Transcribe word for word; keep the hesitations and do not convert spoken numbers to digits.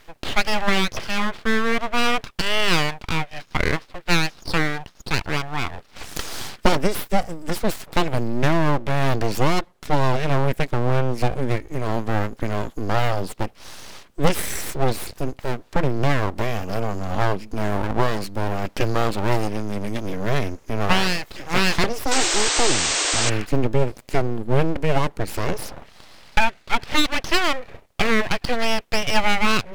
pretty large hail for a little bit, and I just forgot to start one well. Well, this this was kind of a narrow band. Is that, uh, you know, we think of winds, uh, you know, over, you know, miles, but this was a, a pretty narrow band. I don't know how narrow it was, but uh, ten miles away they didn't even get any rain, you know. Right, right. How does that happen? I mean, can, you be, can wind be that precise? Uh, I probably can. Uh, actually, the